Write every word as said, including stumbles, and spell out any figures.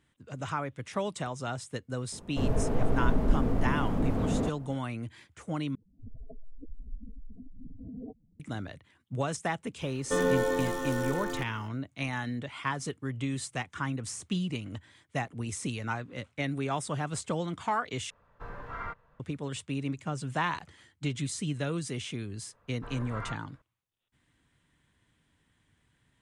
The Highway Patrol tells us that those speeds have not come down. People are still going twenty limit. Was that the case in, in, in your town, and has it reduced that kind of speeding that we see? And I and we also have a stolen car issue. People are speeding because of that. Did you see those issues in, in your town?